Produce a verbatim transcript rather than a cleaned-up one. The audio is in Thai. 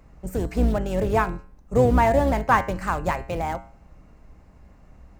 หนังสือพิมพ์วันนี้หรือยังรู้ไหมเรื่องนั้นกลายเป็นข่าวใหญ่ไปแล้ว